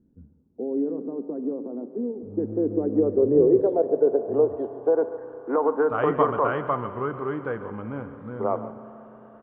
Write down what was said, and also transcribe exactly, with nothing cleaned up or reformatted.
Ο Ιερός Ναός του Αγίου Αθανασίου και ξέρεις του Αγίου Αντωνίου. Είχαμε αρκετές εκδηλώσεις και στις Σέρρες λόγω της... Τα είπαμε, τα είπαμε, πρωί-πρωί τα είπαμε, ναι. ναι. Μπράβο.